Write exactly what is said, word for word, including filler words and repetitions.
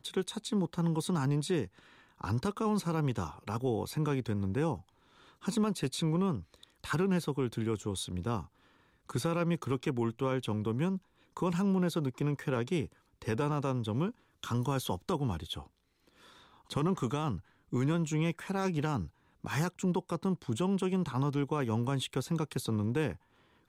가치를 찾지 못하는 것은 아닌지 안타까운 사람이다 라고 생각이 됐는데요. 하지만 제 친구는 다른 해석을 들려주었습니다. 그 사람이 그렇게 몰두할 정도면 그건 학문에서 느끼는 쾌락이 대단하다는 점을 간과할 수 없다고 말이죠. 저는 그간 은연중에 쾌락이란 마약 중독 같은 부정적인 단어들과 연관시켜 생각했었는데